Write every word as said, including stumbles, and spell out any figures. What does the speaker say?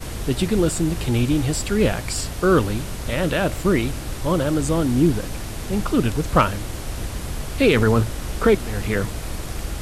that you can listen to Canadian History X early and ad-free on Amazon Music, included with Prime. Hey everyone, Craig Baird here.